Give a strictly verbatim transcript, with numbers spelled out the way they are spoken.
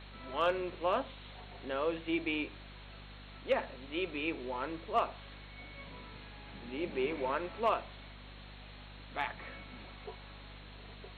one plus? No, Z B... Yeah, Z B one plus. Z B one plus. Back.